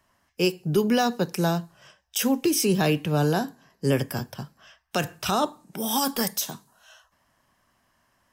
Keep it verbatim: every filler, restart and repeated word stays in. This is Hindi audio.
एक दुबला पतला छोटी सी हाइट वाला लड़का था, पर था बहुत अच्छा।